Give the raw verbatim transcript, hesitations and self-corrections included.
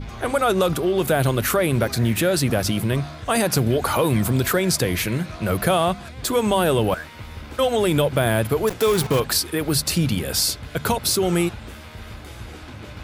And when I lugged all of that on the train back to New Jersey that evening, I had to walk home from the train station, no car, to a mile away. Normally not bad, but with those books, it was tedious. A cop saw me